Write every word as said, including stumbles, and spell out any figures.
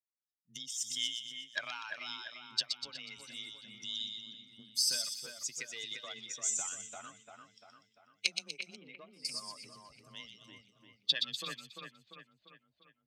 dischi rari giapponesi di surf psichedelico anni sessanta, no? E i negozi sono esattamente, cioè non sono